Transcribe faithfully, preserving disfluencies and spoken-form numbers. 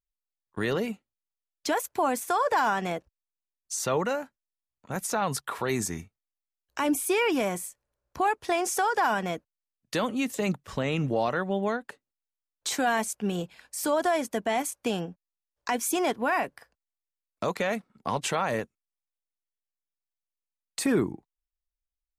Really? Just pour soda on it. Soda? That sounds crazy. I'm serious. Pour plain soda on it. Don't you think plain water will work? Trust me, soda is the best thing. I've seen it work. Okay, I'll try it. Two.